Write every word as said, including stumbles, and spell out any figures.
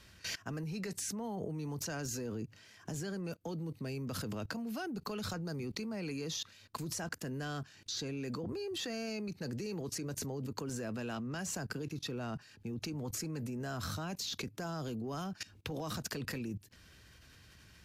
המנהיג עצמו הוא ממוצא הזרי. הזרים מאוד מוטמעים בחברה. כמובן, בכל אחד מהמיעוטים האלה יש קבוצה קטנה של גורמים שמתנגדים, רוצים עצמאות וכל זה, אבל המסה הקריטית של המיעוטים רוצים מדינה אחת, שקטה, רגועה, פורחת כלכלית.